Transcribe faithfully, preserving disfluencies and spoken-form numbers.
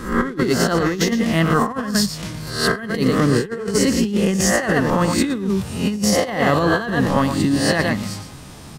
acceleration and performance, sprinting from zero to sixty in seven point two instead of eleven point two seconds.